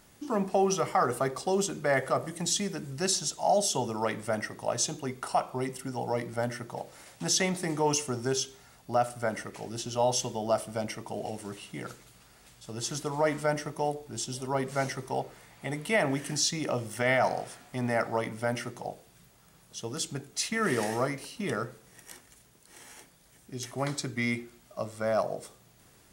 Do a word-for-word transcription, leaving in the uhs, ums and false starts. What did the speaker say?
Superimpose the heart, if I close it back up, you can see that this is also the right ventricle. I simply cut right through the right ventricle. And the same thing goes for this left ventricle. This is also the left ventricle over here. So this is the right ventricle, this is the right ventricle, and again we can see a valve in that right ventricle. So this material right here is going to be a valve.